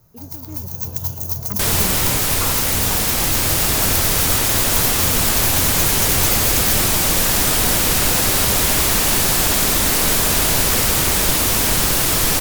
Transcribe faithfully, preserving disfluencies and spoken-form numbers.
It is a river fish, and